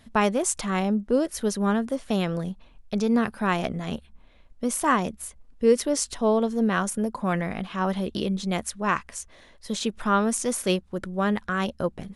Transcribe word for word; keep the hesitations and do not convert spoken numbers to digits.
By this time, Boots was one of the family and did not cry at night. Besides, Boots was told of the mouse in the corner and how it had eaten Jeanette's wax, so she promised to sleep with one eye open.